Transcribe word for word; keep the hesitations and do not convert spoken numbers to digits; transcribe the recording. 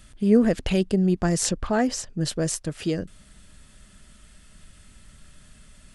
You have taken me by surprise, Miss Westerfield.